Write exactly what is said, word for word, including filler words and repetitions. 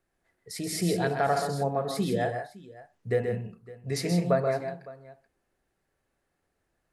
sisi antara semua manusia, dan di sini banyak